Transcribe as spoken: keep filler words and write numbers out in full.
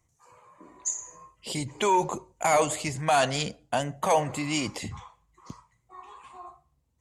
He took out his money and counted it.